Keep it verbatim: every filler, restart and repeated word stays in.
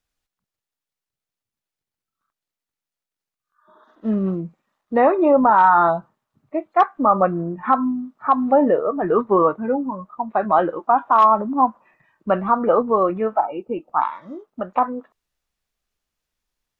Ừm, nếu như mà cái cách mà mình hâm hâm với lửa mà lửa vừa thôi đúng không? Không phải mở lửa quá to đúng không? Mình hâm lửa vừa như vậy thì khoảng mình canh